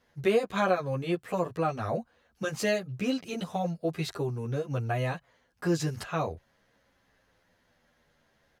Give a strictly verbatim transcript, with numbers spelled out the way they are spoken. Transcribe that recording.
बे भारा न'नि फ्ल'र प्लानआव मोनसे बिल्ट-इन ह'म अफिसखौ नुनो मोननाया गोजोनथाव।